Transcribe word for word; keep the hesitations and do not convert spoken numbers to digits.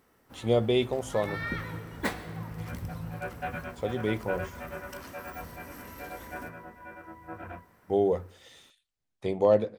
Tinha bacon só, né? Só de bacon, acho. Boa. Tem borda.